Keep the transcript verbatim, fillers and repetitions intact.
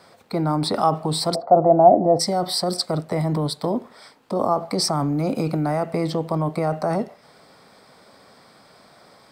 के नाम से आपको सर्च कर देना है। जैसे आप सर्च करते हैं दोस्तों तो आपके सामने एक नया पेज ओपन होके आता है।